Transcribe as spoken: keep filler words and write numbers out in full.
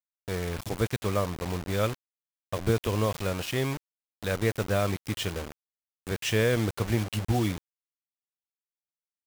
חובקת עולם במונדיאל, הרבה יותר נוח לאנשים להביע את הדעה האמיתית שלהם. וכשהם מקבלים גיבוי